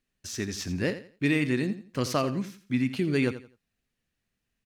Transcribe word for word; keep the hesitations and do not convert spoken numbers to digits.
serisinde bireylerin tasarruf, birikim ve yatırım